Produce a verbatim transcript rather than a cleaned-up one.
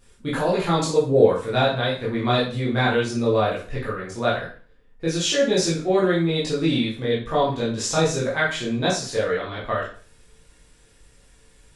We called a council of war for that night that we might view matters in the light of Pickering's letter. His assuredness in ordering me to leave made prompt and decisive action necessary on my part.